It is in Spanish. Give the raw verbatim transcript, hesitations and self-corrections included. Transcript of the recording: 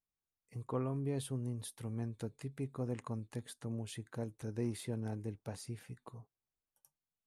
En Colombia es un instrumento típico del contexto musical tradicional del Pacífico.